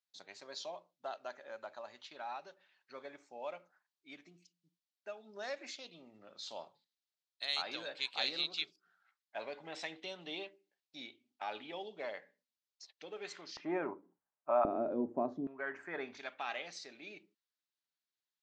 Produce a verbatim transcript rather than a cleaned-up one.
Só que aí você vai só dar, dar, dar aquela retirada, jogar ele fora, e ele tem que dar um leve cheirinho só. É, então, aí, o que, que aí a gente... Ela, ela vai começar a entender que ali é o lugar. Toda vez que eu cheiro, uh, eu faço em um lugar diferente, ele aparece ali,